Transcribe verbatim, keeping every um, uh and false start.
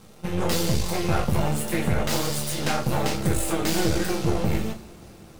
Non qu'on avance, tes avances, il avance que sonne le bon.